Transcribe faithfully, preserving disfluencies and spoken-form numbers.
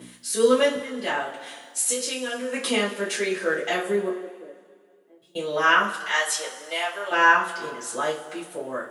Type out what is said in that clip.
Suleiman bin Daud, sitting under the camphor tree, heard every word, and he laughed as he had never laughed in his life before.